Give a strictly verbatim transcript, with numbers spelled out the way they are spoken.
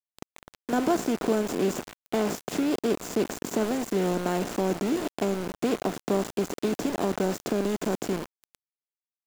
Number sequence is S three eight six seven zero nine four D and date of birth is eighteen August twenty thirteen.